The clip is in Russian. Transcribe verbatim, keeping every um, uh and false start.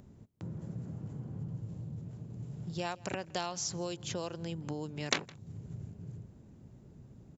я продал свой черный бумер